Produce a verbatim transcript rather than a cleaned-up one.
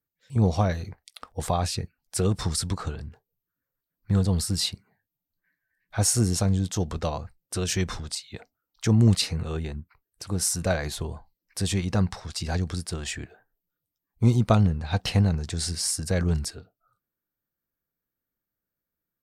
因为我后来我发现择谱是不可能的，没有这种事情，它事实上就是做不到哲学普及了。就目前而言，这个时代来说，哲学一旦普及，它就不是哲学了，因为一般人他天然的就是实在论者。